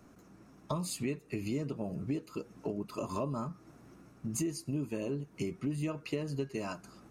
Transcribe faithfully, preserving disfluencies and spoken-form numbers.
Ensuite viendront huit autres romans, dix nouvelles et plusieurs pièces de théâtre.